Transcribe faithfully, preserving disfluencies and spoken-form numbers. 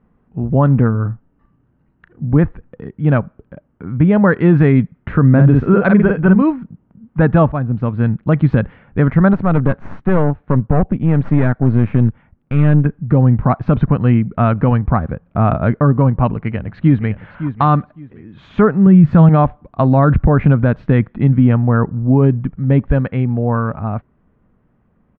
wonder with, you know, VMware is a tremendous, I mean, the, the move that Dell finds themselves in, like you said, they have a tremendous amount of debt still from both the E M C acquisition and going pri- subsequently uh, going private, uh, or going public again, excuse me. Yeah, excuse me, um, excuse me. Certainly selling off a large portion of that stake in VMware would make them a more uh,